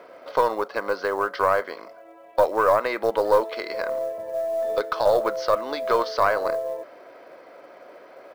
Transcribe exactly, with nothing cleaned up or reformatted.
phone with him as they were driving, but were unable to locate him. The call would suddenly go silent.